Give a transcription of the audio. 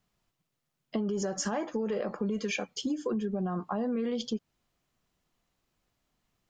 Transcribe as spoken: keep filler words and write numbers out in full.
In dieser Zeit wurde er politisch aktiv und übernahm allmählich die